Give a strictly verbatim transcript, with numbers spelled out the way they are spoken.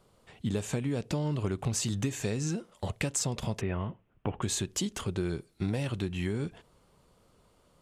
Il a fallu attendre le concile d'Éphèse en quatre cent trente et un pour que ce titre de Mère de Dieu